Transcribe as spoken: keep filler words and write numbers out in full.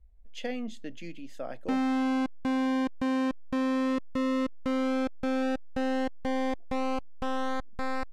change the duty cycle.